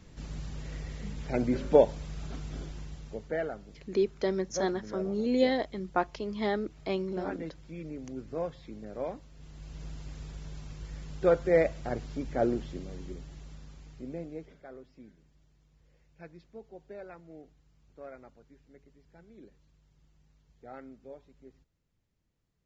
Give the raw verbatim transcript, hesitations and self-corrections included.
Lebt er mit seiner Familie in Buckingham, England. Τότε αρχή καλού σημαδιού. Σημαίνει έχει καλοσύνη. Θα της πω, κοπέλα μου, τώρα να ποτίσουμε και τις καμήλες. Και αν δώσει και